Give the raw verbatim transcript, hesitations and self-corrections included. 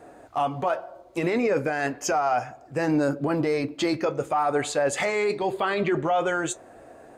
Um, but in any event, uh, then the, one day Jacob the father says, hey, go find your brothers.